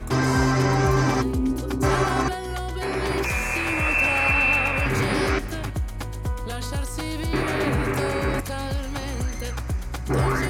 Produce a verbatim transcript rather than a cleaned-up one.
Lasciarsi vivere totalmente, dolce